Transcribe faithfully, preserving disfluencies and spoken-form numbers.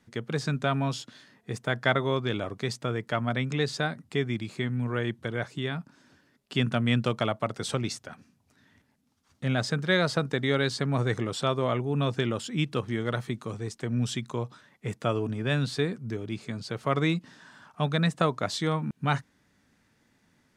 que presentamos está a cargo de la Orquesta de Cámara Inglesa que dirige Murray Peragia, quien también toca la parte solista. En las entregas anteriores hemos desglosado algunos de los hitos biográficos de este músico estadounidense de origen sefardí, aunque en esta ocasión, más